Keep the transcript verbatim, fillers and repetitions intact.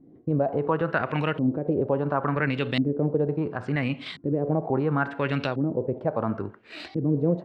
किंबा एपर्यंत आपंकर टंकाटी एपर्यंत आपंकर निज बैंक अकाउंट को जदि आसी ना तेज आप कोड़े मार्च पर्यंत आप अपेक्षा करूँ। जो